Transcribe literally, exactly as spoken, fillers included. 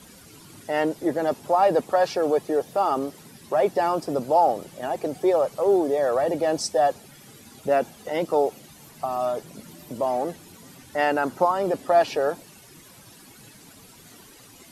And you're going to apply the pressure with your thumb right down to the bone. And I can feel it, oh, there, right against that, that ankle uh, bone. And I'm applying the pressure